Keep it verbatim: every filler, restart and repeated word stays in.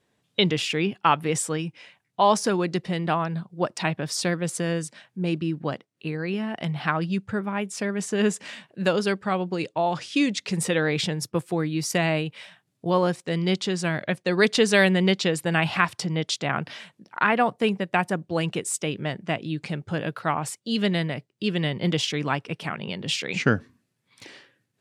industry, obviously, also would depend on what type of services, maybe what area and how you provide services. Those are probably all huge considerations before you say, well, if the niches are, if the riches are in the niches, then I have to niche down. I don't think that that's a blanket statement that you can put across even in a, even an industry like accounting industry. Sure.